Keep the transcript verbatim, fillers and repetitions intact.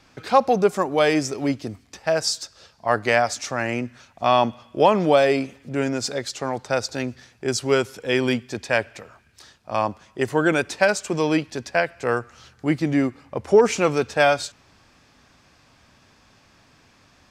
A couple different ways that we can test our gas train. Um, one way doing this external testing is with a leak detector. Um, if we're going to test with a leak detector, we can do a portion of the test